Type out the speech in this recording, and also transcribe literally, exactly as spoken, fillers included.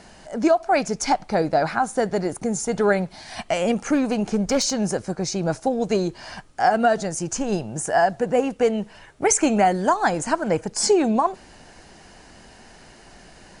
The operator TEPCO, though, has said that it's considering improving conditions at Fukushima for the emergency teams, uh, but they've been risking their lives, haven't they, for two months?